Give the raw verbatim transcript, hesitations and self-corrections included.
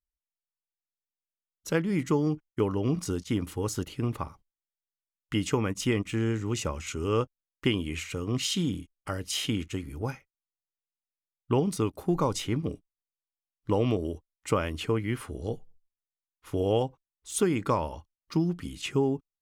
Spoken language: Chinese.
在律中有聋子进佛寺听法，比丘们见之如小蛇，便以绳系而弃之于外。聋子哭告其母，聋母转求于佛，佛遂告诸比丘